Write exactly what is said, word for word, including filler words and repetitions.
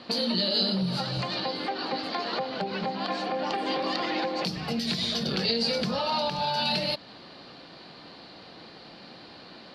to love. Reservoir.